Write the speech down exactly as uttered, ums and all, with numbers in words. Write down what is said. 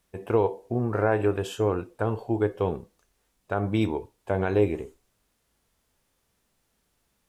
penetró un rayo de sol tan juguetón, tan vivo, tan alegre.